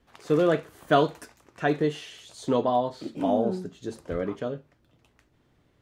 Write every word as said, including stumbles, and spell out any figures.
So they're like felt type-ish snowballs, balls that you just throw at each other?